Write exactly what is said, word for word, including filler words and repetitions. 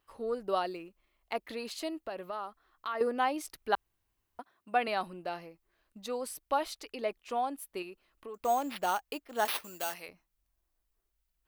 ਖੋਲ ਦੁਆਲੇ ਐਕ੍ਰੇਸ਼ਨ ਪ੍ਰਵਾਹ ਆਇਓਨਾਈਜ਼ਡ ਪਲਾਜ਼ਮਾ ਬਣਿਆ ਹੁੰਦਾ ਹੈ, ਜੋ ਸਪੱਸ਼ਟ ਇਲੈਕਟ੍ਰੌਨਜ਼ ਤੇ ਪ੍ਰੋਟੋਨਜ਼ ਦਾ ਇੱਕ ਰੱਥ ਹੁੰਦਾ ਹੈ।